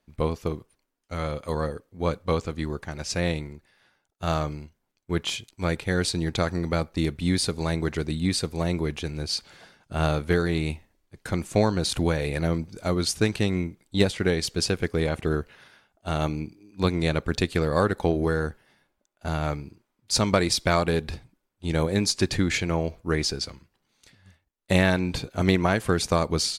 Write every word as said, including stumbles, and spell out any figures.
both of, uh, or what both of you were kind of saying, um, which, like Harrison, you're talking about the abuse of language or the use of language in this uh, very conformist way. And I'm, I was thinking yesterday specifically after um, looking at a particular article where um, somebody spouted, you know, institutional racism. And I mean, my first thought was